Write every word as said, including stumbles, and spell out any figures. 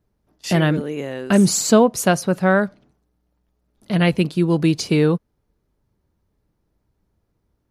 She and really I'm, is. I'm so obsessed with her. And I think you will be too.